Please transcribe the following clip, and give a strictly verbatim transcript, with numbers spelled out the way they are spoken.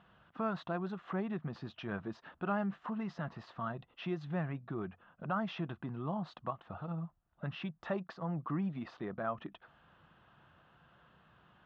First I was afraid of Missus Jervis, but I am fully satisfied she is very good, and I should have been lost but for her, and she takes on grievously about it.